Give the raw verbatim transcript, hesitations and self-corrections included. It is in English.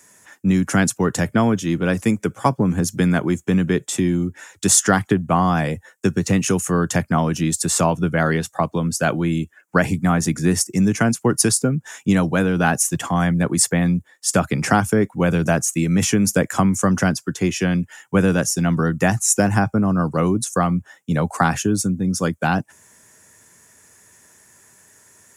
new transport technology. But I think the problem has been that we've been a bit too distracted by the potential for technologies to solve the various problems that we recognize exist in the transport system. You know, whether that's the time that we spend stuck in traffic, whether that's the emissions that come from transportation, whether that's the number of deaths that happen on our roads from, you know, crashes and things like that.